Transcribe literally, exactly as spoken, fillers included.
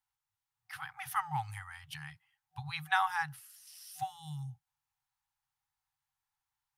Correct me if I'm wrong here, A J, but we've now had four